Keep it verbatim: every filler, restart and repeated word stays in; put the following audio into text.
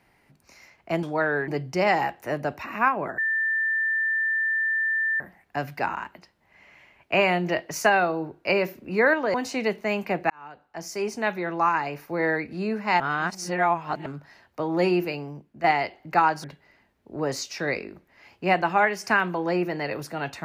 and word, the depth of the power of God. And so if you're, I want you to think about a season of your life where you had believing that God's was true. You had the hardest time believing that it was going to turn